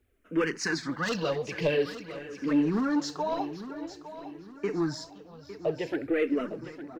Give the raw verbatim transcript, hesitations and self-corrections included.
what it says for grade level, because when you were in school, it was a different grade level.